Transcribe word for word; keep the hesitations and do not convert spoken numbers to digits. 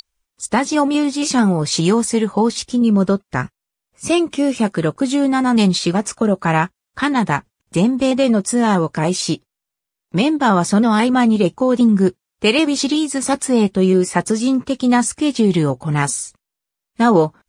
スタジオミュージシャンを使用する方式に戻った。せんきゅうひゃくろくじゅうななねんしがつ頃からカナダ、全米でのツアーを開始。メンバーはその合間にレコーディング、テレビシリーズ撮影という殺人的なスケジュールをこなす。なお、